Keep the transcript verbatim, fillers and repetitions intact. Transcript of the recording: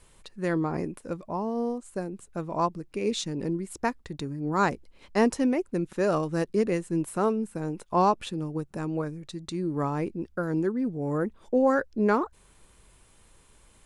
their minds of all sense of obligation and respect to doing right, and to make them feel that it is in some sense optional with them whether to do right and earn the reward or not.